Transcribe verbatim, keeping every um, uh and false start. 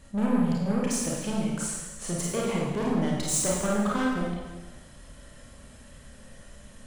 No one had noticed the phoenix, since it had been meant to step on the carpet.